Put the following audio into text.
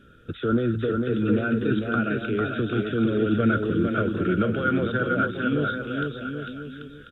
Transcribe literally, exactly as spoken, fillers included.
Acciones determinantes para que estos hechos no vuelvan a ocurrir. No podemos ser reactivos.